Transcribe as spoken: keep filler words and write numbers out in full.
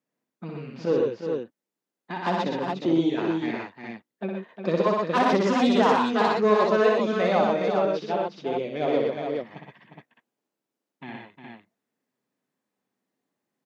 嗯，是是，安安全是第一啦，哎哎，嗯，等于说安全是第一啦，如果说这一没有，没有其他企业也没有用，没有用。